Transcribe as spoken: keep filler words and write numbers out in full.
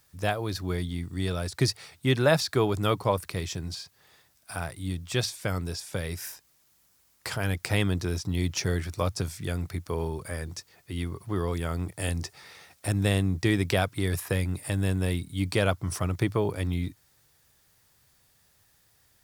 that was where you realized, because you'd left school with no qualifications, uh, you just found this faith, kind of came into this new church with lots of young people, and you we were all young, and and then do the gap year thing, and then they you get up in front of people and you